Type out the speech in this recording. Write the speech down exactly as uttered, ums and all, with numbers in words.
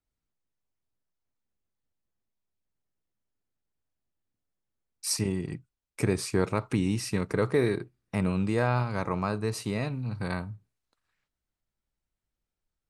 Sí, creció rapidísimo. Creo que en un día agarró más de cien. O sea,